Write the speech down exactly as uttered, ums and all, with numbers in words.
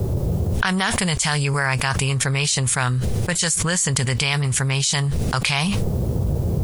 I'm not gonna tell you where I got the information from, but just listen to the damn information, okay?